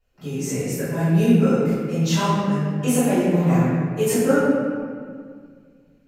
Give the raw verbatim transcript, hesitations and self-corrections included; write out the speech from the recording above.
News is that my new book, Enchantment, is available now. It's a book